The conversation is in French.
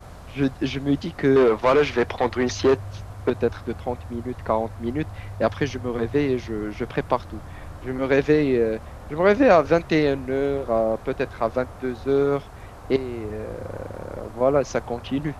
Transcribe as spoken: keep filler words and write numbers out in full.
je, je me dis que voilà, je vais prendre une sieste peut-être de trente minutes, quarante minutes, et après je me réveille et je, je prépare tout. Je me réveille, euh, je me réveille à vingt et une heures, à, peut-être à vingt-deux heures, et euh, voilà, ça continue.